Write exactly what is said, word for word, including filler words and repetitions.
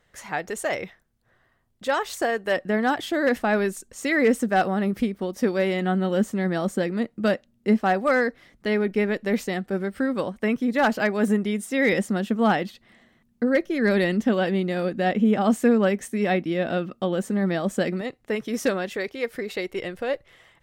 had to say. Josh said that they're not sure if I was serious about wanting people to weigh in on the listener mail segment, but if I were, they would give it their stamp of approval. Thank you, Josh. I was indeed serious. Much obliged. Ricky wrote in to let me know that he also likes the idea of a listener mail segment. Thank you so much, Ricky. Appreciate the input.